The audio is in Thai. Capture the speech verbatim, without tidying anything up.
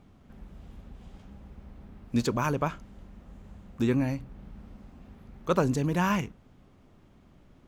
หนีจากบ้านเลยปะหรือยังไงก็ตัดสินใจไม่ได้